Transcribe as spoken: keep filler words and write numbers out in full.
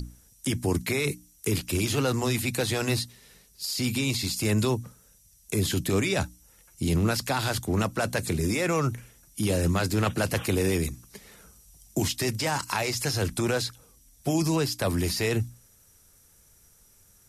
¿Y por qué el que hizo las modificaciones sigue insistiendo en su teoría y en unas cajas con una plata que le dieron y además de una plata que le deben? ¿Usted ya a estas alturas pudo establecer